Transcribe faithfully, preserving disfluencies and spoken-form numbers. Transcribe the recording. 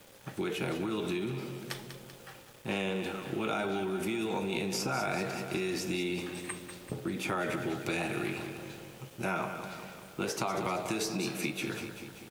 which I will do. And what I will reveal on the inside is the rechargeable battery. Now, let's talk about this neat feature.